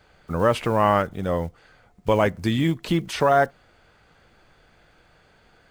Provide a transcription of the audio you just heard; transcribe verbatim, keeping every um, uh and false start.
in a restaurant, you know, but like, do you keep track